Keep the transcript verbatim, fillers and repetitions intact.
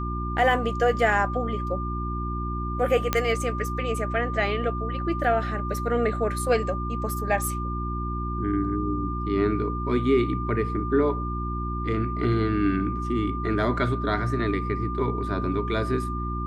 al ámbito ya público, porque hay que tener siempre experiencia para entrar en lo público y trabajar pues por un mejor sueldo y postularse. Mm, entiendo. Oye, y por ejemplo, en, en, si en dado caso trabajas en el ejército, o sea, dando clases,